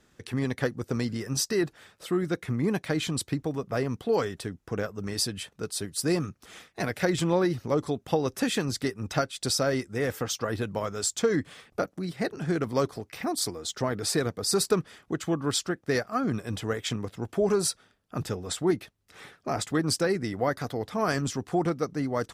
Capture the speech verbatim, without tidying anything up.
They communicate with the media instead through the communications people that they employ to put out the message that suits them. And occasionally, local politicians get in touch to say they're frustrated by this too. But we hadn't heard of local councillors trying to set up a system which would restrict their own interaction with reporters until this week. Last Wednesday, the Waikato Times reported that the Waitoa